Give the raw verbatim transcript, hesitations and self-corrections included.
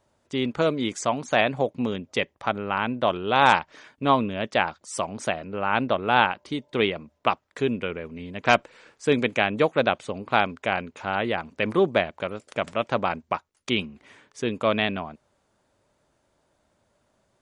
จีนเพิ่มอีก สองแสนหกหมื่นเจ็ดพัน ล้านดอลลาร์นอกเหนือจาก สองแสน ล้านดอลลาร์ที่เตรียมปรับขึ้นเร็วๆนี้นะครับซึ่งเป็นการยกระดับสงครามการค้าอย่างเต็มรูปแบบกับกับรัฐบาลปักกิ่งซึ่งก็แน่นอน